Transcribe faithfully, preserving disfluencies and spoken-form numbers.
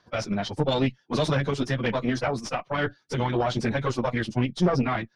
best in the National Football League. Was also the head coach of the Tampa Bay Buccaneers. That was the stop prior to going to Washington. Head coach of the Buccaneers from two thousand nine